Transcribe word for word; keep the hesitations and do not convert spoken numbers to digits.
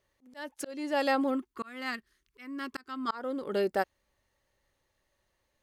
एकदां चली जाल्या म्हूण कळल्यार तेन्ना ताका मारून उडयतात.